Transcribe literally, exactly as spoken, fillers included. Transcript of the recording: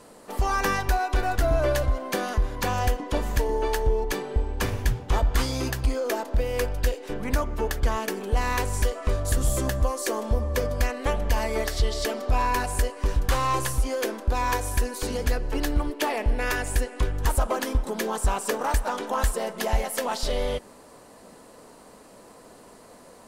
Rasta